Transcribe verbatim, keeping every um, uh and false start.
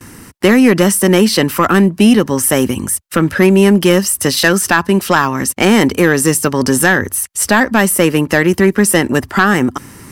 They're your destination for unbeatable savings, from premium gifts to show-stopping flowers and irresistible desserts. Start by saving thirty-three percent with Prime